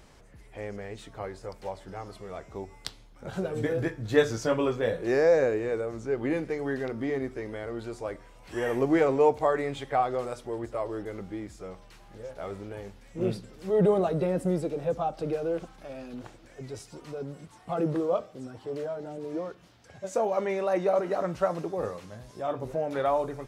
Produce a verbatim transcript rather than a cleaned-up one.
hey man, you should call yourself Flosstradamus. We were like, cool. Just as simple as that. Yeah, yeah, that was it. We didn't think we were gonna be anything, man. It was just like we had a we had a little party in Chicago. That's where we thought we were gonna be. So yeah, that was the name. We were, we were doing like dance music and hip hop together, and it just the party blew up, and like here we are now in New York. So I mean, like y'all y'all done traveled the world, man. Y'all done performed at all different